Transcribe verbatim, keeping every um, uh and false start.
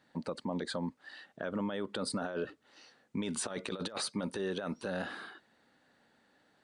Att man liksom, även om man gjort en sån här mid-cycle adjustment i ränte